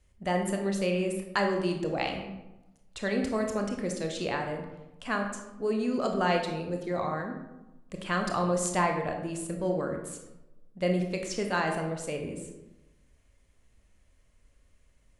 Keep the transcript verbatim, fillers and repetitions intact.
Then said Mercedes, I will lead the way. Turning towards Monte Cristo, she added, Count, will you oblige me with your arm? The Count almost staggered at these simple words. Then he fixed his eyes on Mercedes.